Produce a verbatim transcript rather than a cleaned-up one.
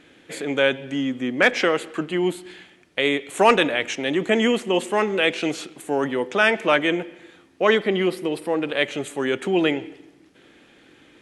in that the, the matchers produce a front-end action. And you can use those front-end actions for your Clang plugin, or you can use those front-end actions for your tooling.